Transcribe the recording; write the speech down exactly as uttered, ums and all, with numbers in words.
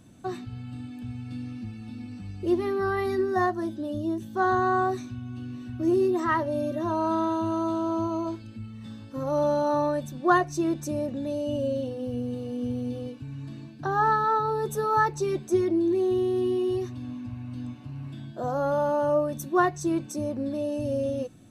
Even more in love with me, you fall, we'd have it all. Oh, it's what you do to me. Oh, it's what you do to me. Oh, it's what you do to me.